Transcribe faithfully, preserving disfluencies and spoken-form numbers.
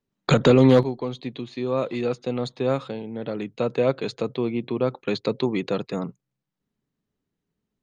Kataluniako konstituzioa idazten hastea Generalitateak estatu-egiturak prestatu bitartean.